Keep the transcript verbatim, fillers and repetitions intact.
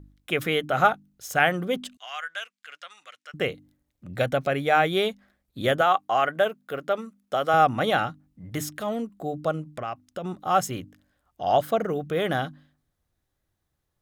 केफेतः sandwich order कृतं वर्तते गतपर्याये यदा आर्डर् कृतं तदा मया डिस्कौण्ट् कूपन् प्राप्तम् आसीत् आफर् रूपेण